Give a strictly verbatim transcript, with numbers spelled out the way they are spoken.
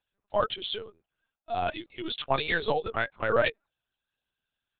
far too soon. Uh, he, he was twenty years old. Am I, am I right?